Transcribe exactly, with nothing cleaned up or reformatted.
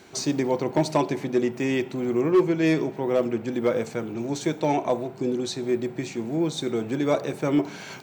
Merci de votre constante fidélité et toujours renouvelée au programme de Djoliba F M. Nous vous souhaitons à vous que nous recevez depuis chez vous sur Djoliba F M